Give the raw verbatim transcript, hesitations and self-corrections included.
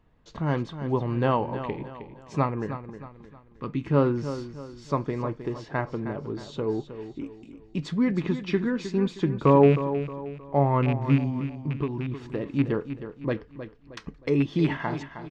times we'll know, okay, it's not a miracle. But because something like this happened that was so... It's weird because Chigurh seems to go on the belief that either, like, A, he has